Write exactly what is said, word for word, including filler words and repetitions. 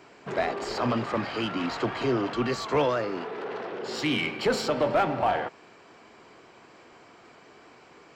Bat summoned from Hades to kill, to destroy. See Kiss of the Vampire.